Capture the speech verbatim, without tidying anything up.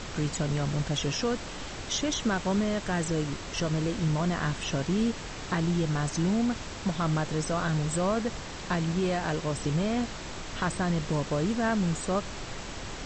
بریتانیا منتشر شد، شش مقام قضایی شامل ایمان افشاری، علی مظلوم، محمد رضا عموزاد، علی القاسمی، حسن بابایی و موسی